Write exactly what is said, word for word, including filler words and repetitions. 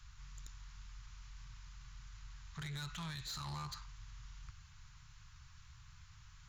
Приготовить салат.